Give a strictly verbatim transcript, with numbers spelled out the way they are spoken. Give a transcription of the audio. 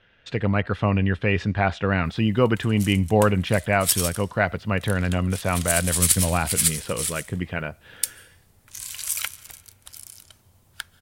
stick a microphone in your face and pass it around. So you go between being bored and checked out to like, oh crap, it's my turn. I know I'm going to sound bad and everyone's going to laugh at me. So it was like, could be kind of